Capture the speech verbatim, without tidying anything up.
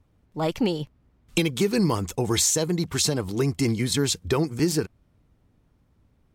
Like me. In a given month, over seventy percent of LinkedIn users don't visit